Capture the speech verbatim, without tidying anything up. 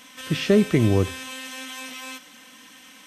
for shaping wood.